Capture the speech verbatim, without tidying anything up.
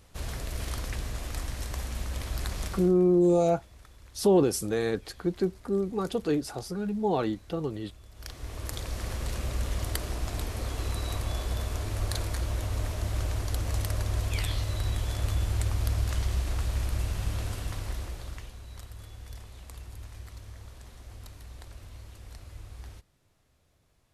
僕は、そうですね。トゥクトゥク、まあちょっとさすがにもうあれ行ったのに、